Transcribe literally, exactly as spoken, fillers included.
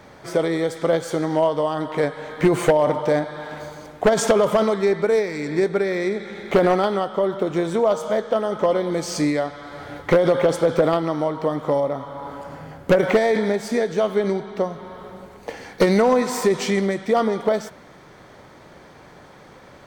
essere espresso in un modo anche più forte. Questo lo fanno gli ebrei, gli ebrei che non hanno accolto Gesù aspettano ancora il Messia, credo che aspetteranno molto ancora, perché il Messia è già venuto e noi se ci mettiamo in questa